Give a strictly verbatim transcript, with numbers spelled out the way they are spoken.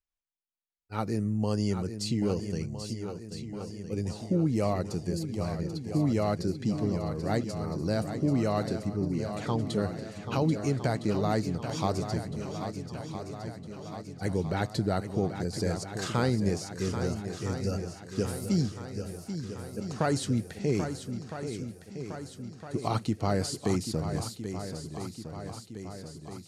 Not in money and material things, but in who we are to this planet, who we are to the people on our right and on our left, who we are to the people we encounter, how we impact their lives in a positive way. I go back to that quote that says, kindness is the, is the, the fee, the price we pay to occupy a space on this.